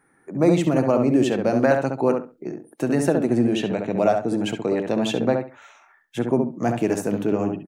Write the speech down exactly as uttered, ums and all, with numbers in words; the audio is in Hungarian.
megismerek valami idősebb embert, akkor tehát én szeretnék az idősebbekkel barátkozni, mert sokkal értelmesebbek, és akkor megkérdeztem tőle, hogy